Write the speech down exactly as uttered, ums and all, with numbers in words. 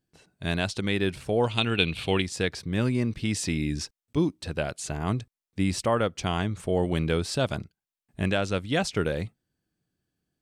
An estimated four hundred forty-six million P Cs boot to that sound, the startup chime for Windows seven. And as of yesterday,